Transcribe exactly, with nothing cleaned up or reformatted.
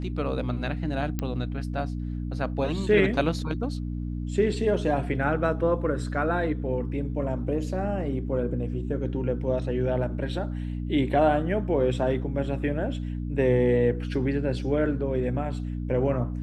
ti, pero de manera general, por donde tú estás, o sea, ¿pueden sí. incrementar los sueldos? Sí, sí, o sea, al final va todo por escala y por tiempo en la empresa y por el beneficio que tú le puedas ayudar a la empresa, y cada año pues hay conversaciones de subidas de sueldo y demás, pero bueno,